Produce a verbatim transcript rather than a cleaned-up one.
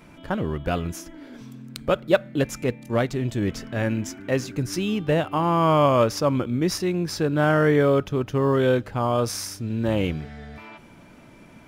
kind of rebalanced. But yep, let's get right into it. And as you can see, there are some missing scenario tutorial cars name.